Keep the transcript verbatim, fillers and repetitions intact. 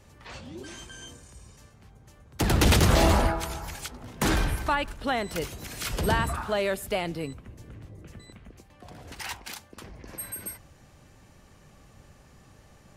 Spike planted. Last player standing.